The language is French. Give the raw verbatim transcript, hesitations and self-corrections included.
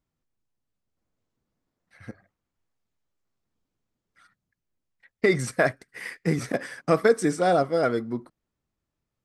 Exact, exact. En fait, c'est ça l'affaire avec beaucoup.